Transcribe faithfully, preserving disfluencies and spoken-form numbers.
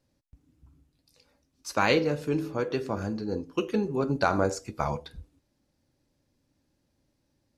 Zwei der fünf heute vorhandenen Brücken wurden damals gebaut.